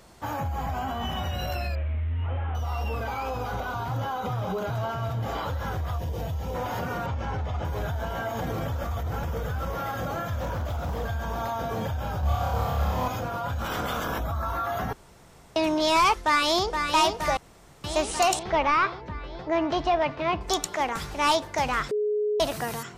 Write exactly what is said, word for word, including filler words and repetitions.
Junior pine type कर, subscribe करा, घंटीच्या बटनावर टिक करा, लाईक करा, शेअर करा.